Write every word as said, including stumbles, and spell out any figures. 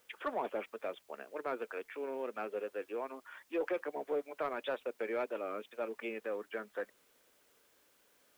Frumos aș putea spune. Urmează Crăciunul, urmează Revelionul. Eu cred că mă voi muta în această perioadă la Spitalul Clinic de Urgență